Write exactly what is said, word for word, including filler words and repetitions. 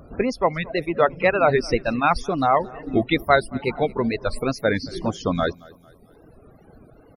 principalmente devido à queda da receita nacional, o que faz com que comprometa as transferências constitucionais.